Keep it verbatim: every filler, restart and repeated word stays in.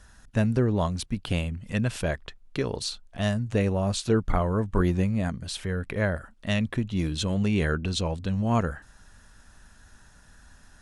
Then their lungs became, in effect, gills, and they lost their power of breathing atmospheric air and could use only air dissolved in water.